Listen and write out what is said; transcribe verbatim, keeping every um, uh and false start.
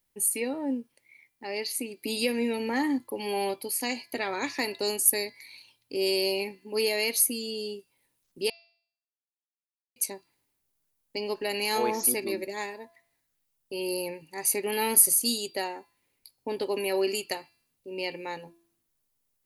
atención, a ver si pillo a mi mamá. Como tú sabes, trabaja, entonces eh, voy a ver si viaja. Tengo Hoy planeado sí, pues, celebrar, eh, hacer una oncecita junto con mi abuelita y mi hermano.